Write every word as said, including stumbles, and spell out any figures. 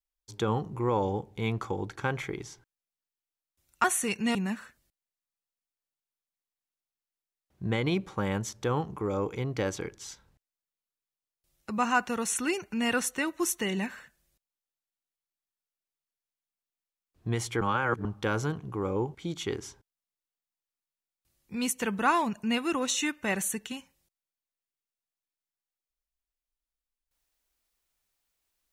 don't grow in cold countries. Asi ne v Čínách. Many plants don't grow in deserts. Багато рослин не росте у пустелях. Mister Brown doesn't grow peaches. Містер Браун не вирощує персики.